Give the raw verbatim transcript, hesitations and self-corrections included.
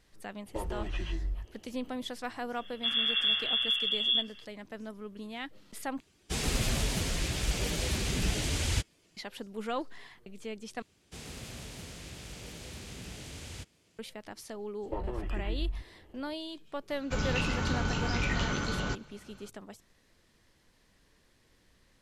Więc jest to jakby tydzień po Mistrzostwach Europy, więc będzie to taki okres, kiedy jest, będę tutaj na pewno w Lublinie. Sam przed burzą, gdzie gdzieś tam świata w Seulu w Korei. No i potem dopiero się zaczyna ta gorączka Igrzysk Olimpijskich gdzieś tam właśnie.